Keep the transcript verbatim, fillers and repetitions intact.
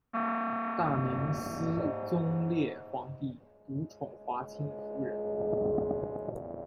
大明思宗烈皇帝独宠华清夫人。